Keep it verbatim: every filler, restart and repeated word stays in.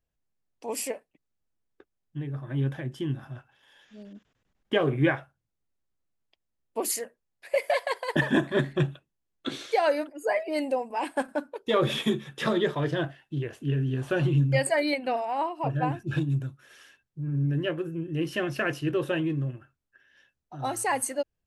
不是。那个好像又太近了哈。嗯，钓鱼啊。不是。钓鱼不算运动吧？钓鱼钓鱼好像也也也算运动，也算运动哦，好好像也吧。算运动。嗯，人家不是连像下棋都算运动吗？哦，啊，下棋的